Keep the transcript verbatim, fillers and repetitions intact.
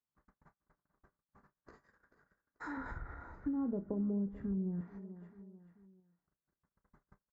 Надо помочь мне.